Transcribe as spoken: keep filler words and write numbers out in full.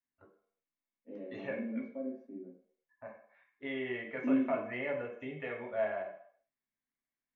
É mais ou menos parecido. E questão de E, fazenda, assim, tem algum. É,